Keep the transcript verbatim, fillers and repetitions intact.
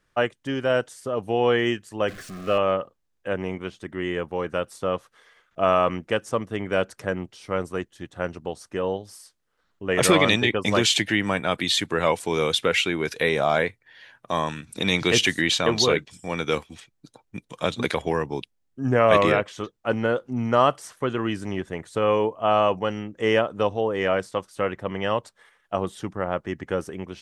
like do that, avoid like the an English degree, avoid that stuff. Um, get something that can translate to tangible skills I later feel like an on Eng- because like English degree might not be super helpful though, especially with A I. Um, an English it's degree it sounds like would. one of the uh, like a horrible No, idea. actually, uh, n not for the reason you think. So, uh, when A I, the whole A I stuff started coming out, I was super happy because English